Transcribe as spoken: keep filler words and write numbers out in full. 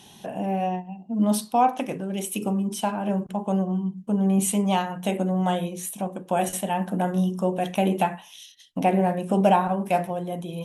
È uno sport che dovresti cominciare un po' con un, con un insegnante, con un maestro, che può essere anche un amico, per carità, magari un amico bravo che ha voglia di